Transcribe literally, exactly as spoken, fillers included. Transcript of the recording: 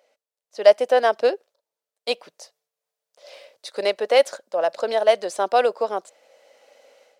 Cela t'étonne un peu ? Écoute. Tu connais peut-être dans la première lettre de saint Paul aux Corinthiens.